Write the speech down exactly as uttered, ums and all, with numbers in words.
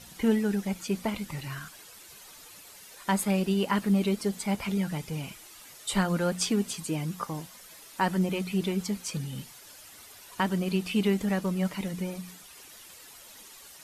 들노루같이 따르더라. 아사엘이 아브넬을 쫓아 달려가되 좌우로 치우치지 않고 아브넬의 뒤를 쫓으니 아브넬이 뒤를 돌아보며 가로되